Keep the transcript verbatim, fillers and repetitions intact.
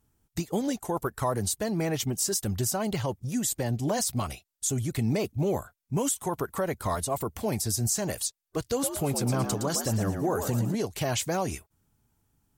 The only corporate card and spend management system designed to help you spend less money so you can make more. Most corporate credit cards offer points as incentives, but those, those points, points amount to less than their worth in real cash value.